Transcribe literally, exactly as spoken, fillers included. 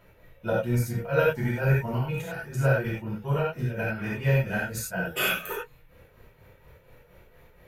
La principal actividad económica es la agricultura y la ganadería en gran escala.